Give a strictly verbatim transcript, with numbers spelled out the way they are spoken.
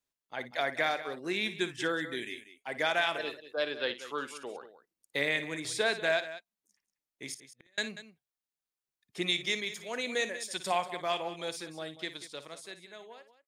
I, I got relieved of jury duty. I got out of it. That is a true story. And when he said that, he said, Ben, can you give me twenty minutes to talk about Ole Miss and Lane Kiffin stuff? And I said, you know what?